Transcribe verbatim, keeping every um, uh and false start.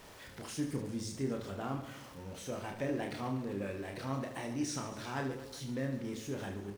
Pour ceux qui ont visité Notre-Dame, on se rappelle la grande, la, la grande allée centrale qui mène bien sûr à l'hôtel.